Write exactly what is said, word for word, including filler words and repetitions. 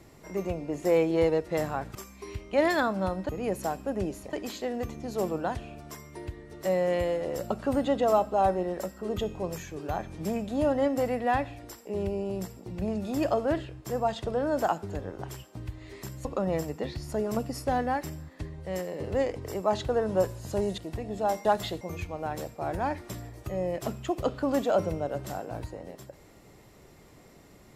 Dediğim gibi Z, Y ve P harfi. Genel anlamda yasaklı değilse. İşlerinde titiz olurlar. Ee, akıllıca cevaplar verir, akıllıca konuşurlar. Bilgiye önem verirler. Ee, bilgiyi alır ve başkalarına da aktarırlar. Çok önemlidir. Sayılmak isterler. Ee, ve başkalarının da sayıcı gibi güzel şey konuşmalar yaparlar. Ee, çok akıllıca adımlar atarlar Zeynep'e.